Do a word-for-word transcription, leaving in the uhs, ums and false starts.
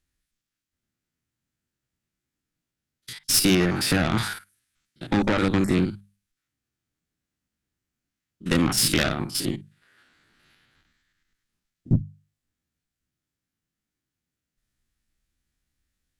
Sí, demasiado. Concuerdo contigo. Demasiado, sí.